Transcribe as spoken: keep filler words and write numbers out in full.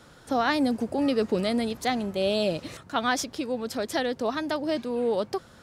저 아이는 국공립에 보내는 입장인데 강화시키고 뭐 절차를 더 한다고 해도 어떻게